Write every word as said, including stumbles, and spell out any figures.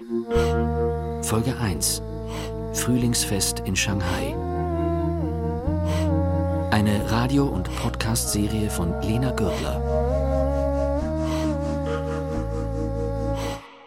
Folge eins. Frühlingsfest in Shanghai. Eine Radio- und Podcast-Serie von Lena Gürtler.